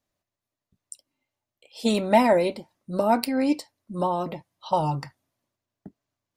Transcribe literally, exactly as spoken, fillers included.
He married Marguerite Maud Hogg.